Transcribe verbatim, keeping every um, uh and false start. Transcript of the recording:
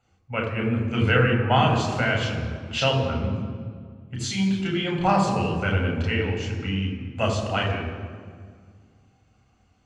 But in the very modest fashion Cheltenham, it seemed to be impossible that an entail should be thus plighted.